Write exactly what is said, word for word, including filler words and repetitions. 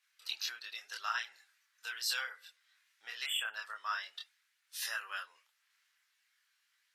Included in the line, the reserve, militia never mind, farewell.